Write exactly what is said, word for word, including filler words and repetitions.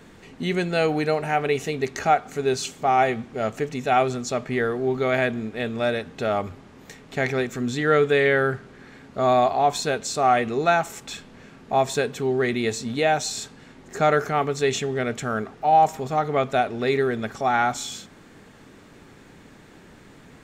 Even though we don't have anything to cut for this five uh, fifty thousandths up here, we'll go ahead and, and let it um, calculate from zero there. Uh, offset side left, offset tool radius yes. Cutter compensation we're going to turn off. We'll talk about that later in the class.